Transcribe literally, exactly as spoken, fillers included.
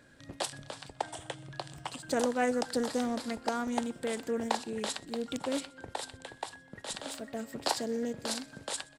तो चलो गाइस अब चलते हैं हम अपने काम यानी पेड़ तोड़ने की ड्यूटी पे, फटाफट चल लेते हैं।